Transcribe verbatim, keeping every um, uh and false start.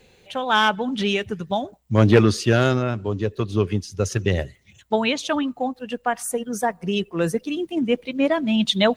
Olá, bom dia, tudo bom? Bom dia, Luciana, bom dia a todos os ouvintes da C B L. Bom, este é um encontro de parceiros agrícolas. Eu queria entender primeiramente, né, o